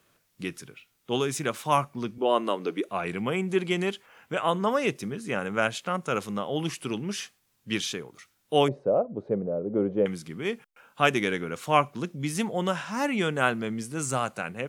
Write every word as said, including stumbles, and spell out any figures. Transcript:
getirir. Dolayısıyla farklılık bu anlamda bir ayrıma indirgenir ve anlama yetimiz yani Verstand tarafından oluşturulmuş bir şey olur. Oysa bu seminerde göreceğimiz gibi Heidegger'e göre farklılık bizim ona her yönelmemizde zaten hep